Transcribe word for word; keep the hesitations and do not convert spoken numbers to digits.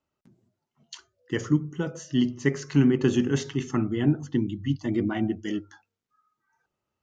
Der Flugplatz liegt sechs Kilometer südöstlich von Wern auf dem Gebiet der Gemeinde Belp.